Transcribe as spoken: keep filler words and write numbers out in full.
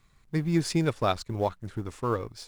Maybe you've seen a Flaskin walking through the furrows.